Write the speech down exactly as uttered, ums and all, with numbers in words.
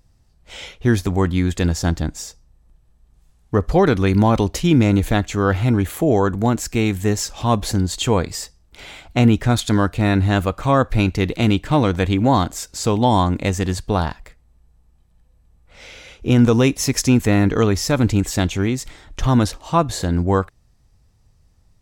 Here's the word used in a sentence. Reportedly, Model T manufacturer Henry Ford once gave this Hobson's choice. Any customer can have a car painted any color that he wants, so long as it is black. In the late sixteenth and early seventeenth centuries, Thomas Hobson worked